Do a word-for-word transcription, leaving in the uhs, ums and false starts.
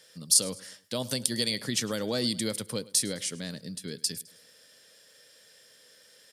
them. So don't think you're getting a creature right away. You do have to put two extra mana into it to